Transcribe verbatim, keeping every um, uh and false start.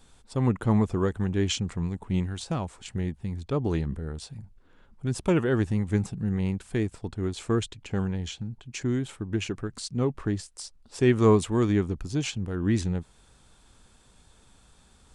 Some would come with a recommendation from the Queen herself, which made things doubly embarrassing. But in spite of everything, Vincent remained faithful to his first determination to choose for bishoprics no priests save those worthy of the position by reason of